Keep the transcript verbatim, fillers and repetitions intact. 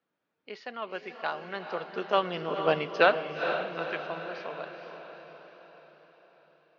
Essent el Vaticà un entorn totalment urbanitzat, no té fama de salvatge.